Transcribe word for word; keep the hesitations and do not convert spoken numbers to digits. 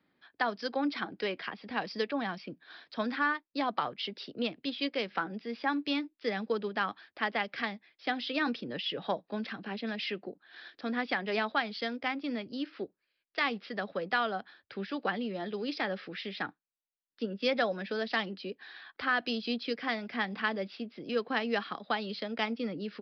道兹工厂对卡斯泰尔斯的重要性，从他要保持体面，必须给房子镶边，自然过渡到他在看相识样品的时候工厂发生了事故，从他想着要换身干净的衣服，再一次的回到了图书管理员卢伊莎的服饰上。紧接着我们说的上一句，他必须去看看他的妻子，越快越好，换一身干净的衣服，